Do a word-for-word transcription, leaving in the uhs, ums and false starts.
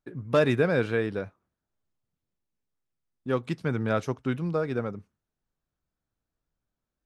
Bari değil mi R ile? Yok gitmedim ya. Çok duydum da gidemedim.